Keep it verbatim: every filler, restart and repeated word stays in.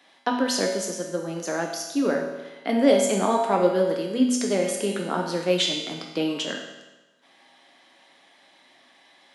Upper surfaces of the wings are obscure, and this, in all probability, leads to their escaping observation and danger.